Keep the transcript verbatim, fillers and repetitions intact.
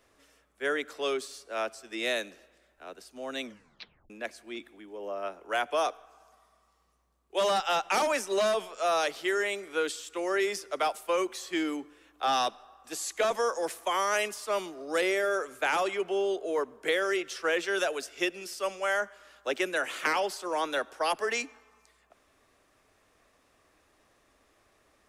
very close uh, to the end. Uh, this morning, next week, we will uh, wrap up. Well, uh, uh, I always love uh, hearing those stories about folks who uh, discover or find some rare, valuable, or buried treasure that was hidden somewhere, like in their house or on their property.